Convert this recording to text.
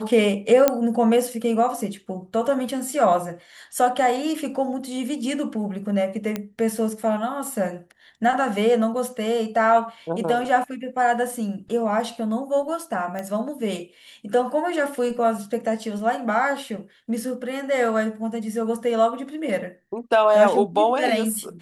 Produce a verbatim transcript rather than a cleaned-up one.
Porque eu, no começo, fiquei igual você, tipo, totalmente ansiosa. Só que aí ficou muito dividido o público, né? Porque teve pessoas que falaram, nossa, nada a ver, não gostei e tal. Então, eu Uhum. já fui preparada assim, eu acho que eu não vou gostar, mas vamos ver. Então, como eu já fui com as expectativas lá embaixo, me surpreendeu. Aí, por conta disso, eu gostei logo de primeira. Então, Eu é, achei o muito bom é isso. diferente.